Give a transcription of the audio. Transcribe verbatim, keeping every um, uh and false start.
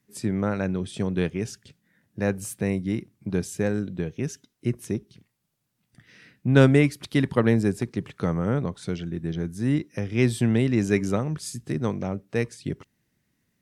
effectivement la notion de risque, la distinguer de celle de risque éthique. Nommer, expliquer les problèmes éthiques les plus communs, donc ça je l'ai déjà dit. Résumer les exemples cités, donc dans le texte, il y a